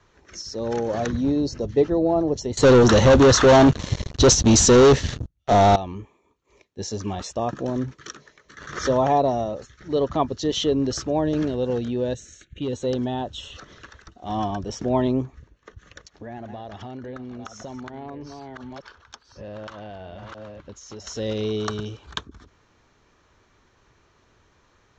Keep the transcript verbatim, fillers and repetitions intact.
So I used the bigger one, which they said it was the heaviest one, just to be safe. Um, this is my stock one. So I had a little competition this morning, a little U S P S A match uh, this morning. Ran about a hundred and some rounds. Uh, let's just say